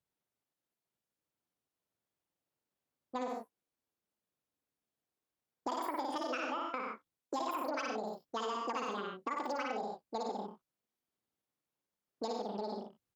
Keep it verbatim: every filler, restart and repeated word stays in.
يعني يعني اصلا تخلي الميعاد ده اه يعني اصلا تجيبه معاك بالليل، يعني لو لو كان يعني لو اصلا تجيبه معاك بالليل، جميل جدا جميل جدا جميل جدا